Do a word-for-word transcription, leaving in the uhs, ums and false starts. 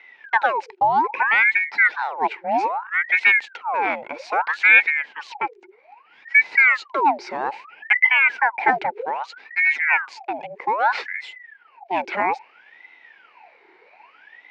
Against all commandances which reason represents to men a sympathy and respect, he feels in himself a powerful counterpoise in his wants and inclinations. The entire